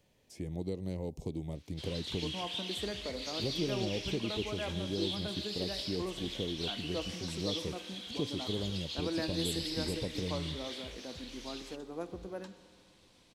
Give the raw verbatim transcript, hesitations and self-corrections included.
moderného obchodu Martin Krajčovič. Zatvorenie obchodu počas nedele sme si v praxi odskúšali v roku dvetisícdvadsať v čase trvania proti pandemických opatrení.